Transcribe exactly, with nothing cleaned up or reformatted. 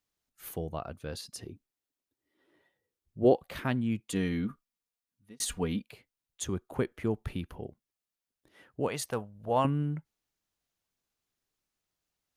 for that adversity? What can you do this week to equip your people? What is the one